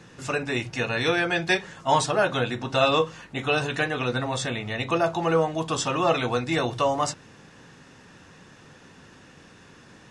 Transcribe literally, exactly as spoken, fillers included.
Frente de Izquierda. Y obviamente vamos a hablar con el diputado Nicolás del Caño, que lo tenemos en línea. Nicolás, ¿cómo le va? Un gusto saludarle. Buen día, Gustavo Massa.